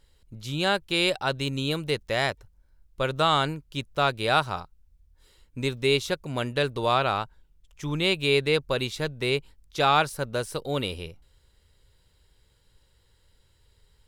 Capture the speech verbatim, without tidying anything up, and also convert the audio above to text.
जि'यां के अधिनियम दे तैह्‌त प्रदान कीता गेआ हा, निदेशक मंडल द्वारा चुने गेदे परिशद दे चार सदस्य होने हे।